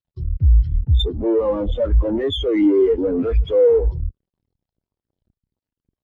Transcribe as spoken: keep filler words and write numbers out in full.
se pudo avanzar con eso y en el resto